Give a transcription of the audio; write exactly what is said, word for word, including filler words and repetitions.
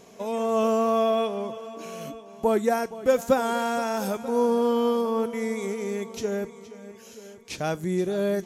باید بفهمونی که کویر